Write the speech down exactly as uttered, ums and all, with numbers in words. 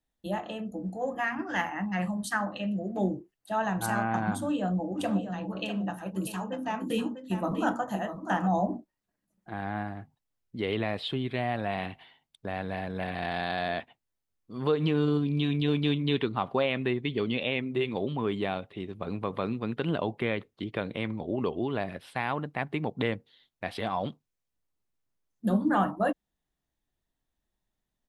thì em cũng cố gắng là ngày hôm sau em ngủ bù, cho làm sao tổng số À. giờ ngủ trong một ngày của em là phải từ sáu đến tám tiếng thì vẫn là có thể tạm ổn. À, vậy là suy ra là là là là với như như như như như trường hợp của em đi, ví dụ như em đi ngủ mười giờ thì vẫn vẫn vẫn vẫn tính là ok, chỉ cần em ngủ đủ là sáu đến tám tiếng một đêm là sẽ ổn. Đúng rồi, với